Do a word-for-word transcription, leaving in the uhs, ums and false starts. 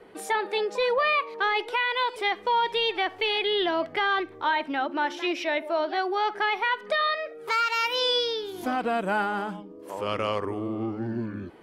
Something to wear, I cannot afford either fiddle or gun. I've not much to show for the work I have done. Fa-da-dee! Fa-da-da! Fa-da-roo!